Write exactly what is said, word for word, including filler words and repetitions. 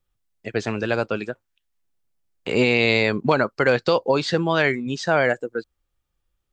especialmente la católica. Eh, bueno, pero esto hoy se moderniza, ¿verdad? Este proceso.